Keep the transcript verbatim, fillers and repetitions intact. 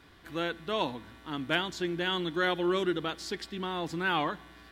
that dog. I'm bouncing down the gravel road at about sixty miles an hour.